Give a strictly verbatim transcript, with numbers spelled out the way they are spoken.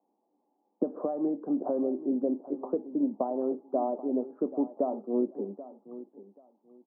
The primary component is an eclipsing binary star in a triple star grouping.